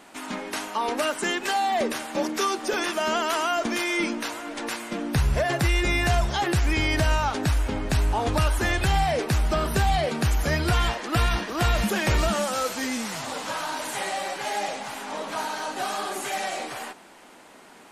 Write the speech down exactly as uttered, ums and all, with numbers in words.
On va s'aimer pour toute la vie. Et dis-le, elle dit là. On va s'aimer, danser, c'est là, là, là, c'est la vie. On va s'aimer, on va danser.